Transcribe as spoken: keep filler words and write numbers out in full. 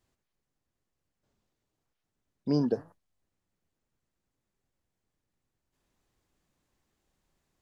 مين ده؟